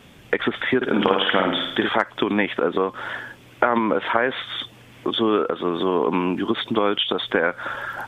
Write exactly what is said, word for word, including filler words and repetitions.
existiert in Deutschland de facto nicht. Also ähm, es heißt so, also so im Juristendeutsch, dass der